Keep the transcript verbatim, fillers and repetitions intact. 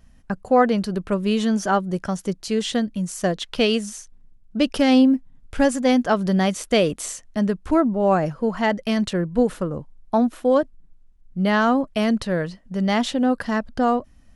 according to the provisions of the Constitution in such case, became President of the United States, and the poor boy who had entered Buffalo on foot now entered the national capital